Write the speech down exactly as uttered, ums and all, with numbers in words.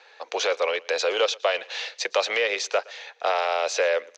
pusertanut itteensä ylöspäin. Sitten taas miehistä ää, se